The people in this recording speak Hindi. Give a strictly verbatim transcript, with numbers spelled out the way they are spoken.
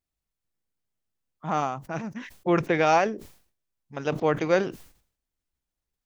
हाँ पुर्तगाल, मतलब पोर्टुगल।